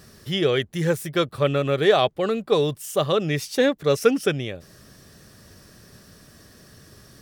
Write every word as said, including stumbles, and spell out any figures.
ଏହି ଐତିହାସିକ ଖନନରେ ଆପଣଙ୍କ ଉତ୍ସାହ ନିଶ୍ଚୟ ପ୍ରଶଂସନୀୟ!